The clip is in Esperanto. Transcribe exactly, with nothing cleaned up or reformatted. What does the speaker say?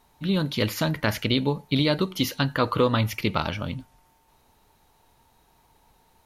Biblion kiel sankta skribo, ili adoptis ankaŭ kromajn skribaĵojn.